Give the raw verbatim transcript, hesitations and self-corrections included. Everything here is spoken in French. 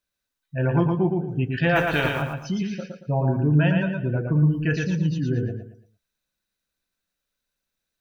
Elle regroupe des créateurs actifs dans le domaine de la communication visuelle.